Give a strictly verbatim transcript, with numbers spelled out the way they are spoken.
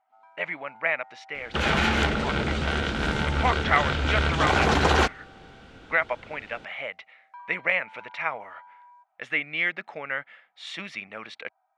Everyone ran up the stairs. The park tower's just around that corner. Grandpa pointed up ahead. They ran for the tower. As they neared the corner, Susie noticed a